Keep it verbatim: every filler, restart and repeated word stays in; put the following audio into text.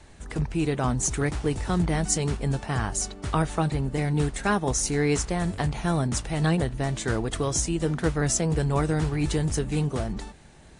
competed on Strictly Come Dancing in the past, are fronting their new travel series Dan and Helen's Pennine Adventure, which will see them traversing the northern regions of England.